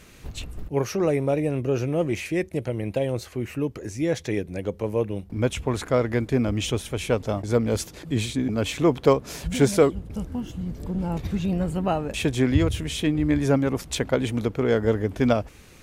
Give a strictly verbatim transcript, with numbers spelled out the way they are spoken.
Urszula i Marian Brożynowi świetnie pamiętają swój ślub z jeszcze jednego powodu. Mecz Polska-Argentyna, Mistrzostwa Świata. Zamiast iść na ślub, to wszyscy... To poszli tylko na, później na zabawę. Siedzieli, oczywiście nie mieli zamiarów, czekaliśmy dopiero jak Argentyna